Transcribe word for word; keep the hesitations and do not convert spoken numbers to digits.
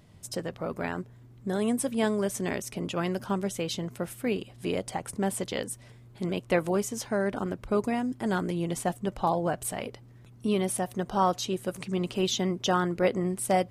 to the program, millions of young listeners can join the conversation for free via text messages and make their voices heard on the program and on the UNICEF Nepal website. UNICEF Nepal Chief of Communication John Britton said